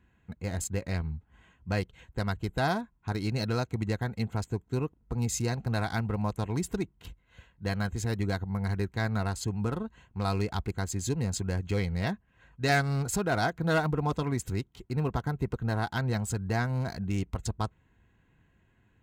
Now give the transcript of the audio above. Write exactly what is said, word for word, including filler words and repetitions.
E S D M. Baik, tema kita hari ini adalah kebijakan infrastruktur pengisian kendaraan bermotor listrik. Dan nanti saya juga akan menghadirkan narasumber melalui aplikasi Zoom yang sudah join ya. Dan saudara, kendaraan bermotor listrik ini merupakan tipe kendaraan yang sedang dipercepat